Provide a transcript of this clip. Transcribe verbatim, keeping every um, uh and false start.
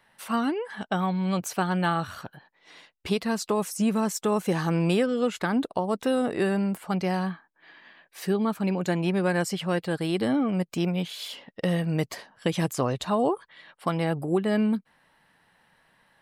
fahren, ähm, und zwar nach Petersdorf, Sieversdorf. Wir haben mehrere Standorte ähm, von der Firma, von dem Unternehmen, über das ich heute rede, mit dem ich äh, mit Richard Soltau von der Golem